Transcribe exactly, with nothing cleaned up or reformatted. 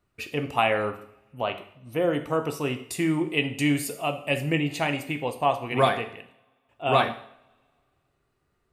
Empire, like very purposely to induce uh, as many Chinese people as possible getting right. addicted. Um, right.